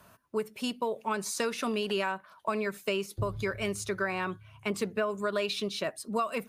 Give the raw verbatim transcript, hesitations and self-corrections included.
with people on social media, on your Facebook, your Instagram, and to build relationships. Well, if